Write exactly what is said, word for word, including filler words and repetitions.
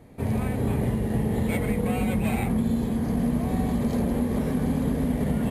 seventy-five laps.